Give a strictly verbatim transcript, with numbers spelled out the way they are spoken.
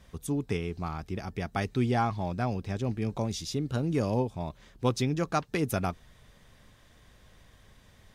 主题嘛，伫咧后壁排队啊，吼，咱有听众朋友讲是新朋友，吼，目前就甲八十六。